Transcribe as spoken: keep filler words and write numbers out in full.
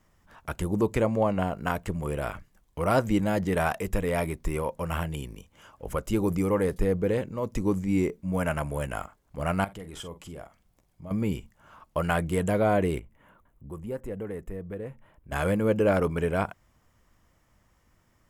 Akĩguthũkĩra mwana na akĩmwĩra, "Ũrathiĩ na njĩra ĩtarĩ ya gĩtĩo ona hanini. Ũbatiĩ gũthiĩ ũrorete mbere no ti gũthiĩ mwena na mwena." Mwana nake agĩcokia, "Mami, ona ngĩendaga-rĩ, ngũthiĩ atĩa ndorete mbere, nawe nĩwe ndĩrarũmĩrĩra